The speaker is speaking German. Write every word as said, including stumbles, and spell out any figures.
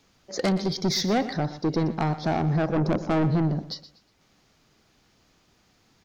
letztendlich die Schwerkraft, die den Adler am Herunterfallen hindert.